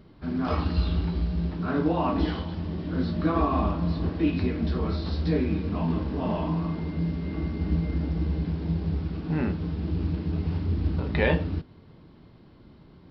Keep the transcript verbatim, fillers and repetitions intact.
And us, I warn you, as guards beat him to a stain on the floor. Hmm. Okay.